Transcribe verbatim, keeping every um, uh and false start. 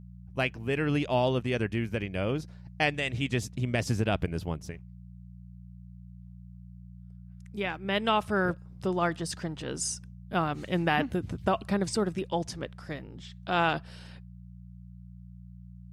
like literally all of the other dudes that he knows, and then he just he messes it up in this one scene. Yeah, men offer the largest cringes um, in that the, the, the kind of sort of the ultimate cringe. Uh,